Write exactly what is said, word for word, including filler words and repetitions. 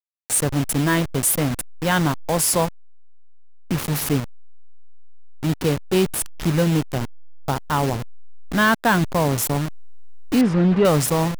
seventy-nine percent yana ọsọ ifufe nke eight kilometers per hour. N'aka nke ọzọ, izu ndị ọzọ